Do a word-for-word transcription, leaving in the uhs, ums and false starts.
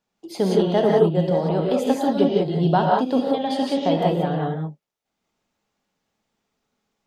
Se un militare obbligatorio è stato oggetto di dibattito nella società italiana.